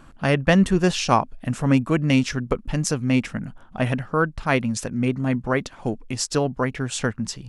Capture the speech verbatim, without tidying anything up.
I had been to this shop, and from a good-natured but pensive matron I had heard tidings that made my bright hope a still brighter certainty.